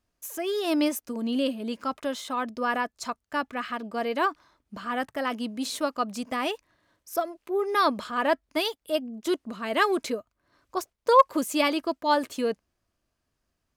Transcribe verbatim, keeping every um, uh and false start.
त्यसै MS धोनीले helicopter सटद्वारा छक्का प्रहार गरेर भारतका लागि विश्वकप जिताए, सम्पूर्ण भारत नै एकजुट भएर उठ्यो। कस्तो खुसियालीको पल थियो!